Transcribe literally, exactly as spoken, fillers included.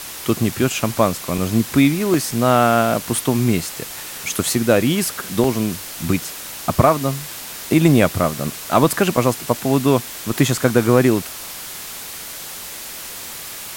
тот не пьет шампанского. Оно же не появилось на пустом месте, что всегда риск должен быть оправдан или не оправдан. А вот скажи, пожалуйста, по поводу... Вот ты сейчас, когда говорил